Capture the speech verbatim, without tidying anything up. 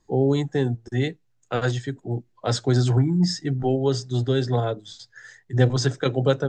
ou entender as, dificu- as coisas ruins e boas dos dois lados. E daí você fica completamente